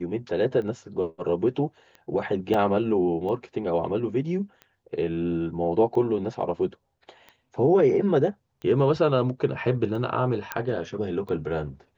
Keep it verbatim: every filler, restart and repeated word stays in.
يومين ثلاثة الناس جربته، واحد جه عمل له ماركتنج او عمل له فيديو، الموضوع كله الناس عرفته. فهو يا اما ده، يا اما مثلا انا ممكن احب ان انا اعمل حاجه شبه اللوكال براند.